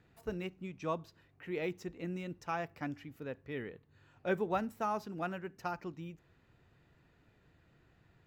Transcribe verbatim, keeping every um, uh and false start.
the net new jobs created in the entire country for that period. Over one thousand one hundred title deeds